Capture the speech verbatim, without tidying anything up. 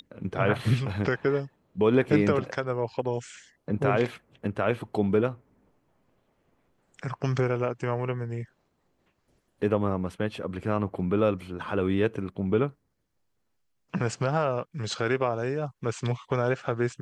انت عارف. انت كده. بقول لك ايه، انت انت والكنبة وخلاص. انت قول. عارف انت عارف القنبله؟ القنبلة، لا دي معمولة من ايه؟ ايه ده، ما ما سمعتش قبل كده عن القنبله، الحلويات القنبله؟ انا اسمها مش غريبة عليا، بس ممكن اكون عارفها باسم